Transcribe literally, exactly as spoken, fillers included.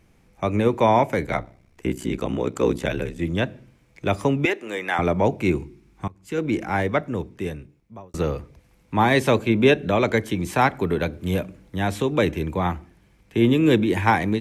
Hoặc nếu có phải gặp thì chỉ có mỗi câu trả lời duy nhất là không biết người nào là Báu Cừu hoặc chưa bị ai bắt nộp tiền bao giờ. Mãi sau khi biết đó là các trinh sát của đội đặc nhiệm nhà số bảy Thiền Quang thì những người bị hại mới